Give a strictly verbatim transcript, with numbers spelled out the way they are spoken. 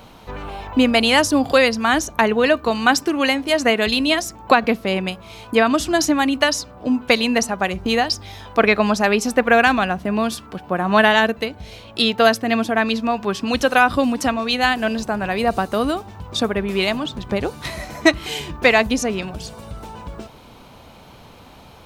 Bienvenidas un jueves más al vuelo con más turbulencias de Aerolíneas Quack F M. Llevamos unas semanitas un pelín desaparecidas porque, como sabéis, este programa lo hacemos pues por amor al arte y todas tenemos ahora mismo pues mucho trabajo, mucha movida, no nos está dando la vida para todo. Sobreviviremos, espero, pero aquí seguimos.